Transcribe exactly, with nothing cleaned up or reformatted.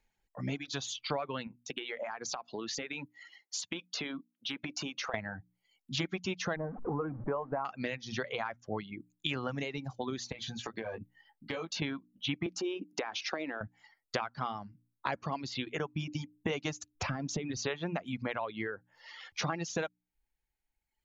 or maybe just struggling to get your A I to stop hallucinating, speak to G P T Trainer. G P T Trainer literally builds out and manages your A I for you, eliminating hallucinations for good. Go to G P T trainer dot com. I promise you, it'll be the biggest time-saving decision that you've made all year. Trying to set up